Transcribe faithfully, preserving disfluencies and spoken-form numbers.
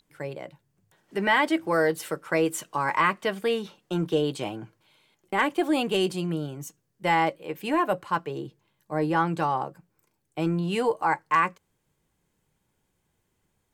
created. The magic words for crates are actively engaging. Actively engaging means that if you have a puppy or a young dog and you are actively